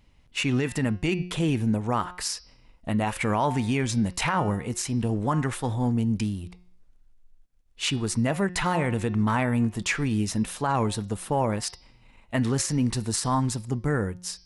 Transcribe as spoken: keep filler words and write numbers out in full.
She lived in a big cave in the rocks, and after all the years in the tower, it seemed a wonderful home indeed. She was never tired of admiring the trees and flowers of the forest and listening to the songs of the birds.